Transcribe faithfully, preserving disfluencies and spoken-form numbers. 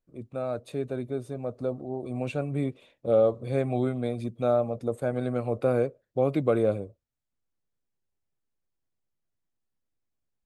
इतना अच्छे तरीके से, मतलब वो इमोशन भी अ, है मूवी में जितना मतलब फैमिली में होता है। बहुत ही बढ़िया है।